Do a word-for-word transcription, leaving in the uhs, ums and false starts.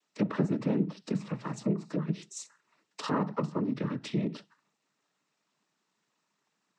Der Präsident des Verfassungsgerichts trat auf Solidarität